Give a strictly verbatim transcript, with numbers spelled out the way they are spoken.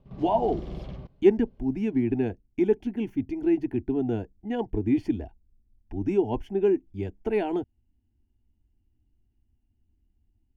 Wow! എന്റെ പുതിയ വീടിന് ഇലക്ട്രിക്കൽ ഫിറ്റിംഗ് റേഞ്ച് കിട്ടുമെന്ന് ഞാൻ പ്രതീക്ഷിച്ചില്ല. പുതിയ ഓപ്ഷനുകൾ എത്രയാണ്!